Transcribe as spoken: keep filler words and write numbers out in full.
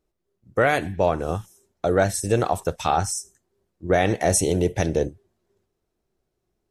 Brad Bonner, a resident of the past, ran as an independent.